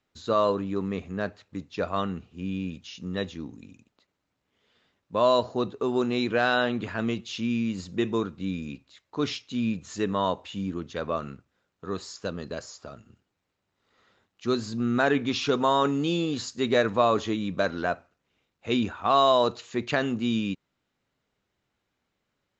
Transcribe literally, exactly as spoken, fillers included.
زاری و محنت به جهان هیچ نجویید. با خود و نیرنگ همه چیز ببردید، کشتید ز ما پیر و جوان رستم دستان. جز مرگ شما نیست دگر واژه‌ای بر لب، هیهات فکندید